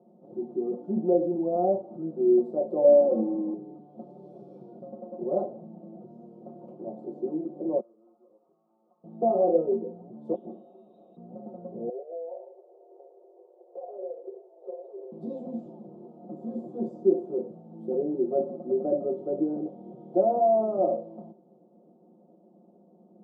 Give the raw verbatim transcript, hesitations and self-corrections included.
Donc euh, plus de magie noire, plus de Satan, et, et voilà. Non, ça c'est nul. Oh non. Paranoïde. dix-huit. Vous savez, les vannes Volkswagen. Ah